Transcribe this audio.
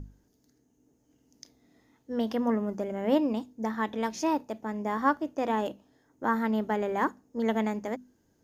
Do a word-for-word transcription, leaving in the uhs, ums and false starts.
මේකේ මුළු මුදලම වෙන්නේ දහඅට ලක්ෂ හැත්තෑ පන්දාහක් විතරයි. වාහනේ බලලා මිල ගණන් තව